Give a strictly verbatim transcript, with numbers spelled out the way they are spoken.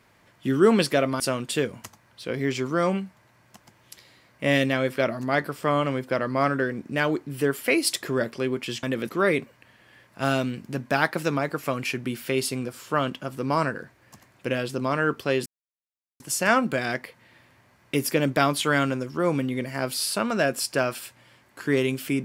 Your room has got a mic zone too. So here's your room. And now we've got our microphone and we've got our monitor. Now they're faced correctly, which is kind of great. Um, the back of the microphone should be facing the front of the monitor. But as the monitor plays the sound back, it's going to bounce around in the room and you're going to have some of that stuff creating feedback.